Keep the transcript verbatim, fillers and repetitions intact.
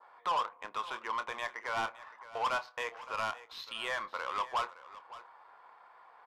Entonces yo me tenía que quedar horas extra siempre, lo cual